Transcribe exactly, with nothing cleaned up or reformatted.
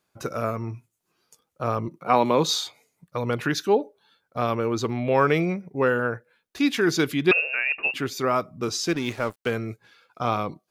um, um, Alamos Elementary School. Um, it was a morning where teachers, if you did, teachers throughout the city have been um,